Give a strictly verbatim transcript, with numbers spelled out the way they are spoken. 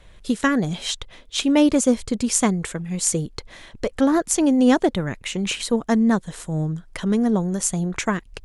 He vanished. She made as if to descend from her seat, but glancing in the other direction she saw another form coming along the same track.